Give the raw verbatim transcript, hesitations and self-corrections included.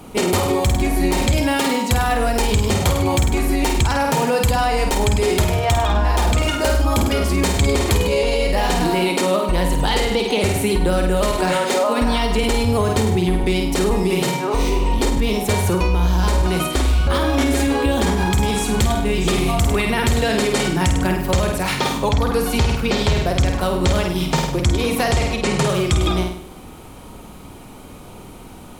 Kisi ina ni jarwani, kisi arapolo jaye ponde. Make those moments you feel together. Lego nyasi bale bekesi dodoka. Konya jeningo to be you been to me. You been so so my happiness. I miss you girl, I miss you my baby. When I'm done you be my comforter. Okoto si kwiye bataka ugoni. Kwenye isa leki tijoye mine.